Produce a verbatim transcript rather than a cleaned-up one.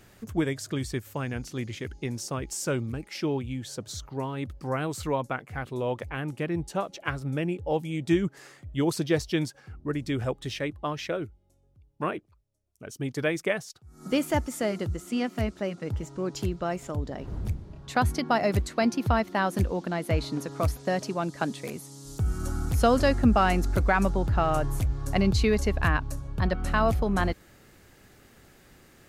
with exclusive finance leadership insights. So make sure you subscribe, browse through our back catalogue, and get in touch, as many of you do. Your suggestions really do help to shape our show. Right, let's meet today's guest. This episode of the C F O Playbook is brought to you by Soldo. Trusted by over twenty-five thousand organizations across thirty-one countries, Soldo combines programmable cards, an intuitive app, and a powerful management